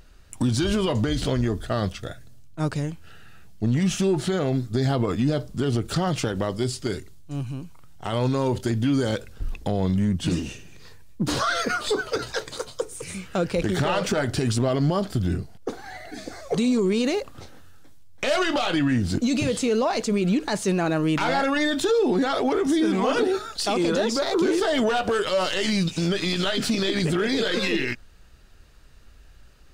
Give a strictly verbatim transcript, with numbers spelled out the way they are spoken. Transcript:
Residuals are based on your contract. Okay. When you sue a film, they have a you have there's a contract about this thick. Mm-hmm. I don't know if they do that on YouTube. Okay. The contract going. takes about a month to do. Do you read it? Everybody reads it. You give it to your lawyer to read it. You're not sitting down and reading it. I got to read it too. What if he's money? Okay, just check it. This ain't rapper uh, eighty, nineteen eighty-three. Like, yeah.